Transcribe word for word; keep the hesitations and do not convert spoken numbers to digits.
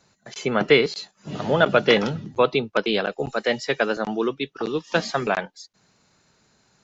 Així mateix, amb una patent pot impedir a la competència que desenvolupi productes semblants.